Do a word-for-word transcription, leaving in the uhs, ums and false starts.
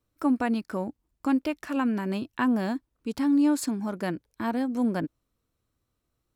कम्पानिखौ कन्टेक्ट खालामनानै आङो बिथांनियाव सोंहरगोन आरो बुंगोन।